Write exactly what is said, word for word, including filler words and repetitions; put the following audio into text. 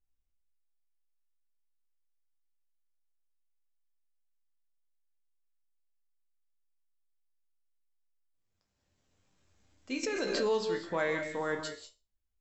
These are the tools required for